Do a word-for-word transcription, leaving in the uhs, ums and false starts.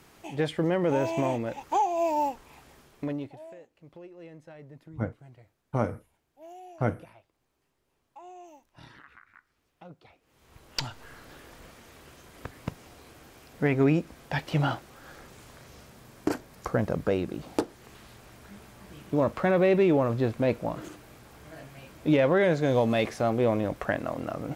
Just remember this moment when you could fit completely inside the three D printer. Hi. Hi. Okay. Okay. Ready to go eat? Back to your mom. Print a baby. You want to print a baby? Or you want to just make one? Yeah, we're just gonna go make some. We don't need to print no nothing.